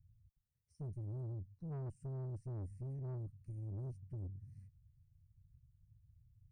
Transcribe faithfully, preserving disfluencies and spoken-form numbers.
Sin tener todos los infiernos que he visto